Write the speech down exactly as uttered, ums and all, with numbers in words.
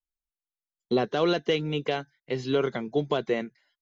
La taula tècnica és l'òrgan competent